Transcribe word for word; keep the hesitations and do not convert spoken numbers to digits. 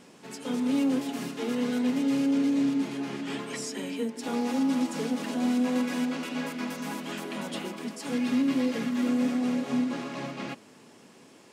Tell me what you're feeling. You say you don't want me to go. Don't you pretend you didn't know.